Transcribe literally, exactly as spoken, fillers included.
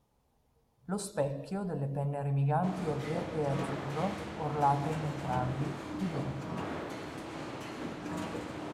Lo specchio, delle penne remiganti a verde e azzurro, orlato in entrambi di denti.